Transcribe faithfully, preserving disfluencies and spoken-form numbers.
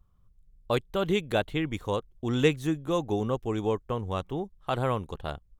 অত্যধিক গাঁঠিৰ বিষত উল্লেখযোগ্য গৌণ পৰিৱৰ্তন হোৱাটো সাধাৰণ কথা।